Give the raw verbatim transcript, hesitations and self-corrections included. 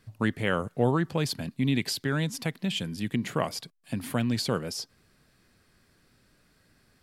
repair, or replacement, you need experienced technicians you can trust and friendly service.